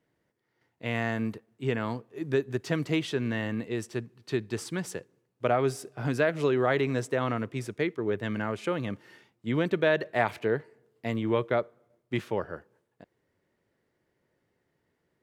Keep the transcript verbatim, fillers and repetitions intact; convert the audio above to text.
And, you know, the, the temptation then is to, to dismiss it. But I was I was actually writing this down on a piece of paper with him, and I was showing him, you went to bed after, and you woke up before her.